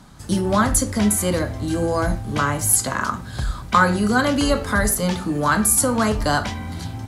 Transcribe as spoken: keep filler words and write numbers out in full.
You want to consider your lifestyle. Are you going to be a person who wants to wake up